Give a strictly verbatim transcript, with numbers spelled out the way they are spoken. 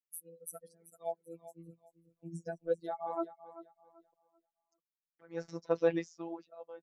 Das habe ich dann draufgenommen. Und das wird ja, ja, ja. Bei mir ist es tatsächlich so, ich arbeite